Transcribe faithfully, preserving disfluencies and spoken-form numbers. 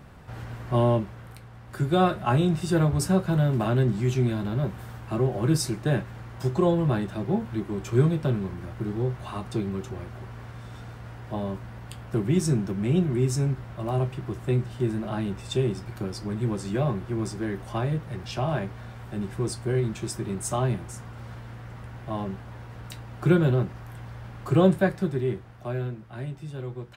어, 그가 아이엔티제라고 생각하는 많은 이유 중에 하나는 바로 어렸을 때 부끄러움을 많이 타고 그리고 조용했다는 겁니다. 그리고 과학적인 걸 좋아했고. 어, the reason, the main reason a lot of people think he is an I N T J is because when he was young, he was very quiet and shy, and he was very interested in science. 어, 그러면은 그런 팩터들이 과연 아이엔티제라고